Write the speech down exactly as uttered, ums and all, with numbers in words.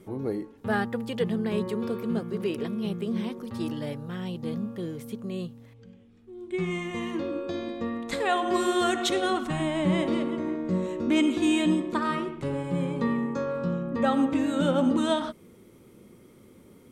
quý vị. Và trong chương trình hôm nay chúng tôi kính mời quý vị lắng nghe tiếng hát của chị Lệ Mai đến từ Sydney. Đêm theo mưa trở về, bên hiên tái tê, đong đưa mưa.